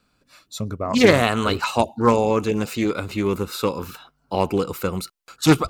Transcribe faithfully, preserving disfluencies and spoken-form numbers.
song about yeah, and like Hot Rod and a few a few other sort of odd little films. So